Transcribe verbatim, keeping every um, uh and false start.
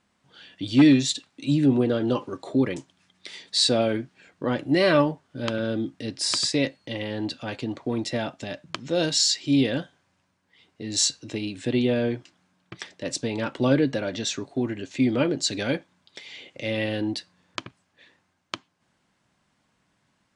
used even when I'm not recording. So right now um, it's set, and I can point out that this here is the video that's being uploaded that I just recorded a few moments ago, and